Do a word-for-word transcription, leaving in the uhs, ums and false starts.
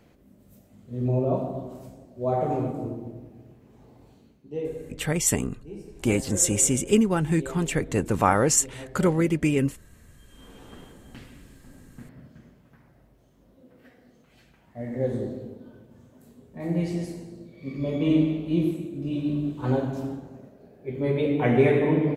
Removal of water. Tracing. The agency says anyone who contracted the virus could already be in. Hydrogen. And this is, it may be, if the another, it may be aldehyde group.